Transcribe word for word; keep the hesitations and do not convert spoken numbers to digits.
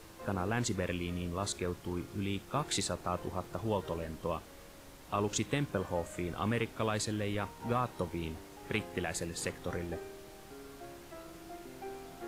aikana Länsi-Berliiniin laskeutui yli kaksisataatuhatta huoltolentoa, aluksi Tempelhofiin amerikkalaiselle ja Gatowiin brittiläiselle sektorille.